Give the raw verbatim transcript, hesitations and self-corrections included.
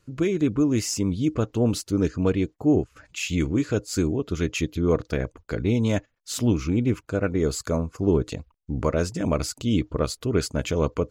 Бейли был из семьи потомственных моряков, чьи выходцы вот уже четвертое поколение служили в Королевском флоте. Бороздя морские просторы сначала под